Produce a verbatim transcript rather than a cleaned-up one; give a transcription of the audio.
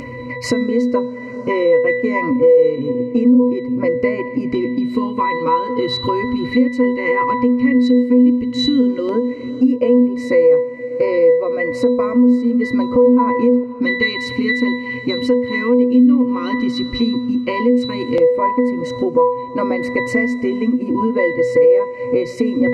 så mister øh, regeringen øh, endnu et mandat i det i forvejen meget øh, skrøbelige flertal, der er. Og det kan selvfølgelig betyde noget i enkeltsager, øh, hvor man så bare må sige, hvis man kun har et mandats flertal, jamen så kræver det enormt meget disciplin i alle tre øh, folketingsgrupper, når man skal tage stilling i udvalgte sager. Øh, senior